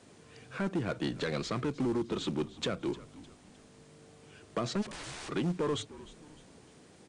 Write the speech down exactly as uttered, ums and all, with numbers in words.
Hati-hati jangan sampai peluru tersebut jatuh. Pasang ring poros